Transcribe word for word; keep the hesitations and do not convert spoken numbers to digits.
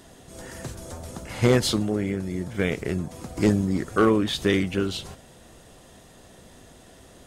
handsomely in the adva in in the early stages.